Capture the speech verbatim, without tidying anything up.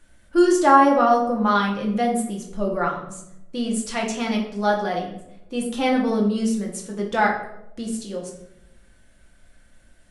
Whose diabolical mind invents these pogroms, these titanic bloodlettings, these cannibal amusements for the dark bestials?